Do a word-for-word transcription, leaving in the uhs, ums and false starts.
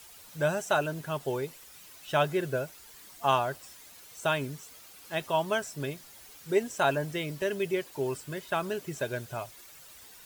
ॾह सालनि खां पोइ शागिर्द आर्ट्स, साइंस ऐं कॉमर्स में ॿिनि सालनि जे इंटरमीडिएट कोर्स में शामिल थी सघनि था।